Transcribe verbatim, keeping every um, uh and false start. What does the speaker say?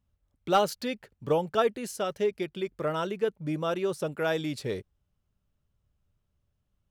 Plastic bronchitis સાથે કેટલીક પ્રણાલીગત બીમારીઓ સંકળાયેલી છે.